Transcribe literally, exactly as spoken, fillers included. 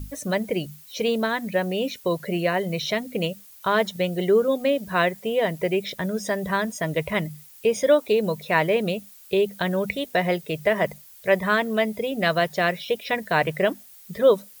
मंत्री श्रीमान रमेश पोखरियाल निशंक ने आज बेंगलुरु में भारतीय अंतरिक्ष अनुसंधान संगठन इसरो के मुख्यालय में एक अनूठी पहल के तहत प्रधानमंत्री नवाचार शिक्षण कार्यक्रम ध्रुव